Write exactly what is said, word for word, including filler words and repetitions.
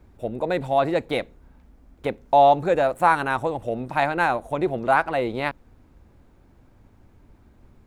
ผมก็ไม่พอที่จะเก็บเก็บออมเพื่อจะสร้างอนาคตของผมภายข้างหน้าคนที่ผมรักอะไรอย่างเงี้ย